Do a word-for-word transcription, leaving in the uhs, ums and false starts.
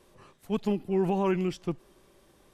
Потім курва гарно, що